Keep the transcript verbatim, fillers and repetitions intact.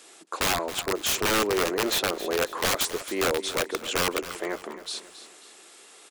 Clouds went slowly and insolently across the fields like observant phantoms.